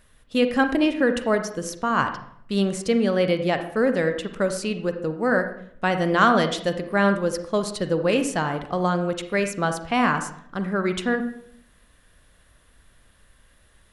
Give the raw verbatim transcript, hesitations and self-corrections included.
He accompanied her towards the spot, being stimulated yet further to proceed with the work by the knowledge that the ground was close to the wayside along which Grace must pass on her return.